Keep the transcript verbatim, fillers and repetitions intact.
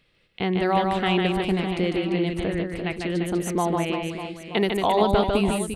And they're all kind of connected, even if they're connected in some small way. And it's all about these